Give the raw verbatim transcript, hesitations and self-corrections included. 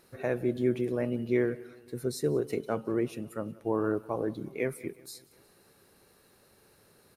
heavy-duty landing gear to facilitate operation from poorer quality airfields.